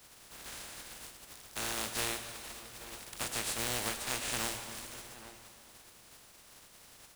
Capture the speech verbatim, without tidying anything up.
Let's do some more rotational.